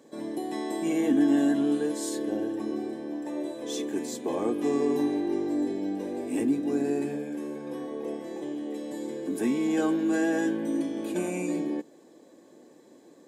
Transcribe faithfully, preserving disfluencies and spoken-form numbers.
In an endless sky, she could sparkle anywhere. And the young man